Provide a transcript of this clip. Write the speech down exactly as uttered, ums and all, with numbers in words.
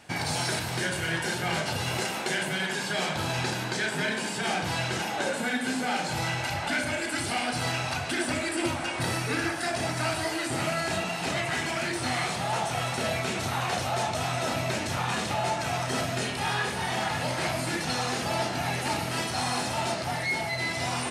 Get ready to charge. Get ready to charge. Get ready to charge. Get ready to charge. Get ready to charge. Get ready to charge. We got the podcast on this side. Everybody charge.